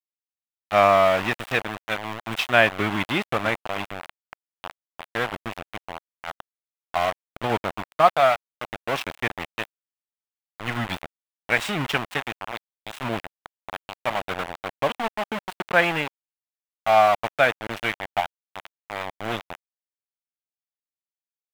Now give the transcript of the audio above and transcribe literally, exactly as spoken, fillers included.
А, если Сербия начинает боевые действия, она их видимо, а нового результата того, что Сербия не выведет. Россия ничем Сербия не сможет. Сама завязана собственную конфликт с Украиной, а поставить вооружение там,